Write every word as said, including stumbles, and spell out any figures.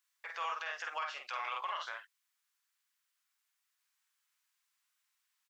Héctor Denzel Washington, ¿lo conoce?